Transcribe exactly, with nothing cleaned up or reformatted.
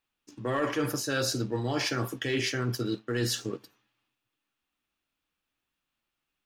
Burke emphasized the promotion of vocation to the priesthood.